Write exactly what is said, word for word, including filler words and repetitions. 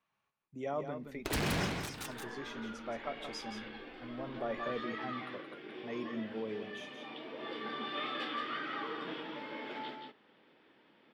The album features compositions by Hutcherson and one by Herbie Hancock, Maiden Voyage.